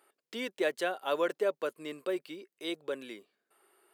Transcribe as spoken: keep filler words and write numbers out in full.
ती त्याच्या आवडत्या पत्नींपैकी एक बनली.